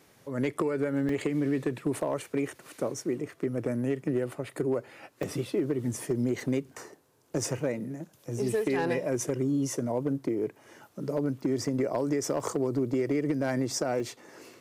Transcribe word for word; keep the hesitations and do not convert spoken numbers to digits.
Aber nicht gut, wenn man mich immer wieder darauf anspricht, auf das, weil ich bin mir dann irgendwie fast geruhen. Es ist übrigens für mich nicht ein Rennen. Es ist, ist für mich ein riesen Abenteuer. Und Abenteuer sind ja all die Sachen, wo du dir irgendwann sagst,